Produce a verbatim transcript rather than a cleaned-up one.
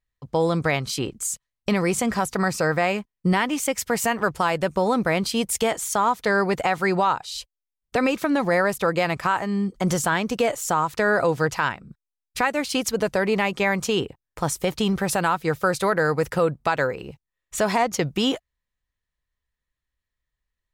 Boll and Branch sheets. In a recent customer survey, ninety-six percent replied that Boll and Branch sheets get softer with every wash. They're made from the rarest organic cotton and designed to get softer over time. Try their sheets with a thirty-night guarantee, plus fifteen percent off your first order with code BUTTERY. So head to B